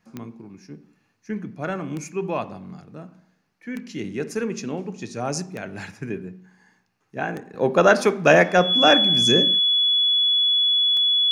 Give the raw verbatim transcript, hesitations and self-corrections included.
kuruluşu. Çünkü paranın musluğu bu adamlarda. Türkiye yatırım için oldukça cazip yerlerde dedi. Yani o kadar çok dayak attılar ki bize.